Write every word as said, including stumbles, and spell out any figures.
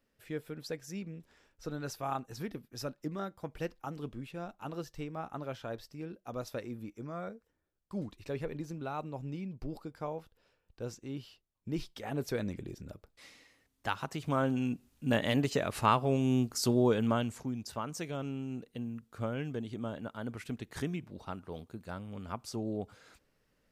vier, fünf, sechs, sieben, sondern es waren, es wirklich, es waren immer komplett andere Bücher, anderes Thema, anderer Schreibstil, aber es war irgendwie immer gut. Ich glaube, ich habe in diesem Laden noch nie ein Buch gekauft, das ich nicht gerne zu Ende gelesen habe. Da hatte ich mal eine ähnliche Erfahrung, so in meinen frühen Zwanzigern in Köln bin ich immer in eine bestimmte Krimi-Buchhandlung gegangen und habe so